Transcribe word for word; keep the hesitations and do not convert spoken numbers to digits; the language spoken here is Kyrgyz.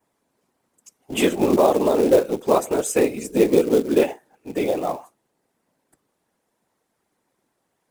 Жердин баарынан эле ыплас нерсе издей бербегиле, — деген ал.